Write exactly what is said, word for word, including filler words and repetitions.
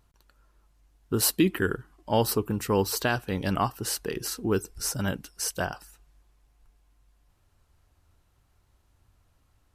The Speaker also controls staffing and office space with Senate staff.